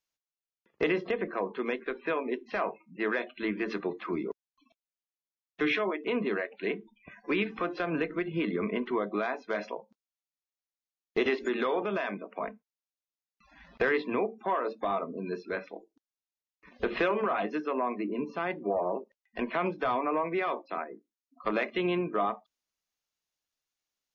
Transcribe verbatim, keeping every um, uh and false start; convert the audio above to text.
It is difficult to make the film itself directly visible to you. To show it indirectly, we've put some liquid helium into a glass vessel. It is below the lambda point. There is no porous bottom in this vessel. The film rises along the inside wall and comes down along the outside, collecting in drops